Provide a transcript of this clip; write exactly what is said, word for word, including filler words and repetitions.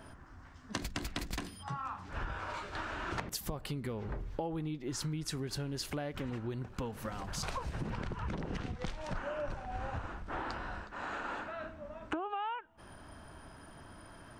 Let's fucking go. All we need is me to return his flag and we'll win both rounds. Come on!